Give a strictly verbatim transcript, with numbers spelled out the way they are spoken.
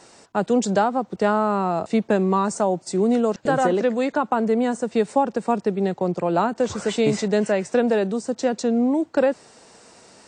atunci da, va putea fi pe masa opțiunilor, dar Înțeleg. ar trebui ca pandemia să fie foarte, foarte bine controlată și să fie incidența extrem de redusă, ceea ce nu cred